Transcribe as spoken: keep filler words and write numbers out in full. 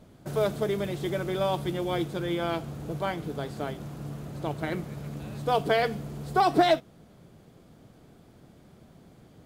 The first twenty minutes you're going to be laughing your way to the, uh, the bank, as they say. Stop him! Stop him! Stop him!